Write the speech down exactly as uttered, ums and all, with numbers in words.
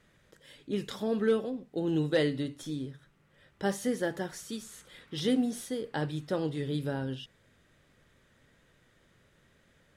Ils trembleront aux nouvelles de Tyr. Passez à Tarsis, gémissez, habitants du rivage.